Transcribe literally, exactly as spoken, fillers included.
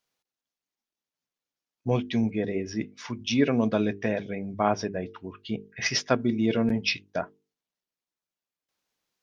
Molti ungheresi fuggirono dalle terre invase dai turchi e si stabilirono in città.